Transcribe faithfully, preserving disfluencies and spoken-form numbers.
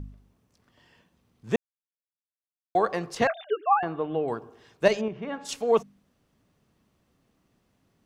Therefore, and testify in the Lord, that ye henceforth